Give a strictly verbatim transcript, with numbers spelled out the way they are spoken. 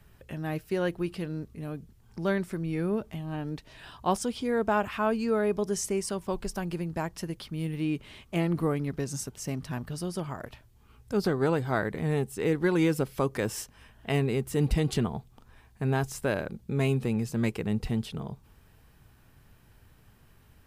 And I feel like we can, you know, learn from you and also hear about how you are able to stay so focused on giving back to the community and growing your business at the same time, because those are hard. Those are really hard, and it's it really is a focus, and it's intentional, and that's the main thing, is to make it intentional.